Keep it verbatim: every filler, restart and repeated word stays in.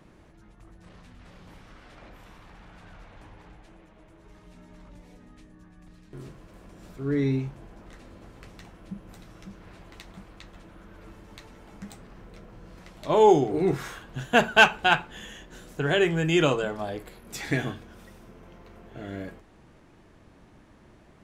Three. Oh! Oof. Threading the needle there, Mike. Damn. All right.